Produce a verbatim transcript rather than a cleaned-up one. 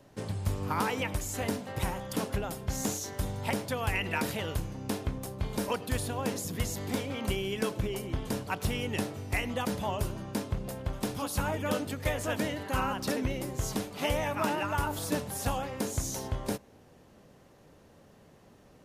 Ajax and Patroklos, Hector and Achill, Odysseus with Penelope, Athene and Apollo, Poseidon together with Artemis, Hera loves Zeus.